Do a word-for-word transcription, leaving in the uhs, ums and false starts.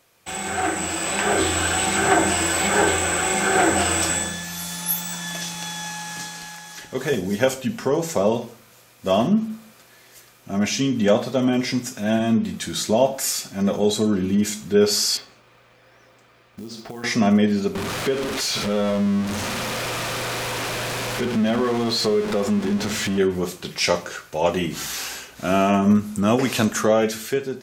Okay, we have the profile done. I machined the outer dimensions and the two slots, and I also relieved this this portion. I made it a bit um, bit narrow so it doesn't interfere with the chuck body. Um, now we can try to fit it